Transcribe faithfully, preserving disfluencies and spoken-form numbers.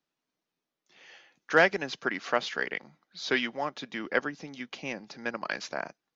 Dragon is pretty frustrating, so you want to do everything you can to minimize that.